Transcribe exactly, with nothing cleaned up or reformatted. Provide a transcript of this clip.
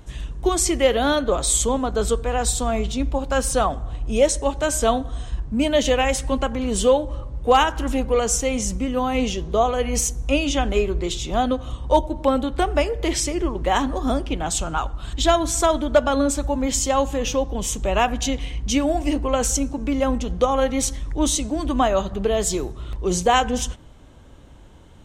Considerando a soma das operações de importação e exportação, Minas Gerais contabilizou quatro vírgula seis bilhões de dólares em janeiro deste ano, ocupando também o terceiro lugar no ranking nacional. Já o saldo da balança comercial fechou com superávit de um vírgula cinco bilhão de dólares, o segundo maior do Brasil. Os dados